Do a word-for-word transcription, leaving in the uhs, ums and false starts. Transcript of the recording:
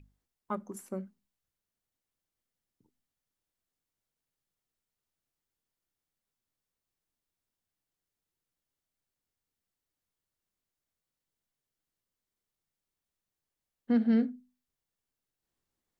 Haklısın. Hı hı.